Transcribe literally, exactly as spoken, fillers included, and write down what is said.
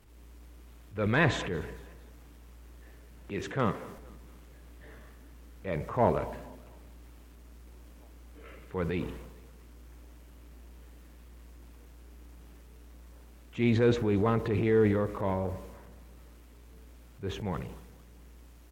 The Master is come, and calleth for thee. Jesus, we want to hear your call this morning.